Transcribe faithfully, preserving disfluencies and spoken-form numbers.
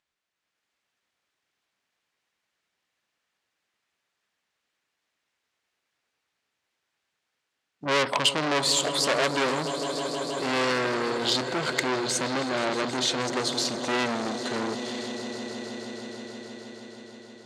Ouais, franchement, moi aussi, je trouve ça aberrant et heu, j'ai peur que ça mène à la déchéance de la société, donc heu